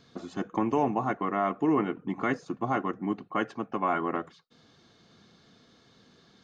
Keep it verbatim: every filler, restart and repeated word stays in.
et kondoom vahekorra ajal puruneb ning kaitstud vahekord muutub kaitsmata vahekorraks.